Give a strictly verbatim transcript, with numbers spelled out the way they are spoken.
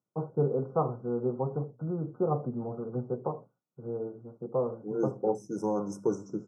Parce qu'elle charge les voitures plus, plus rapidement. Je ne sais pas. Je ne sais pas, je sais Oui, pas je pense qu'ils ont un dispositif